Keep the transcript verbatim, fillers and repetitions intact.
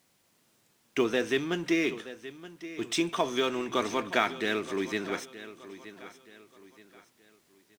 Doedd e ddim yn deg. Wyt ti'n cofio nhw'n gorfod gadael flwyddyn ddiwethaf?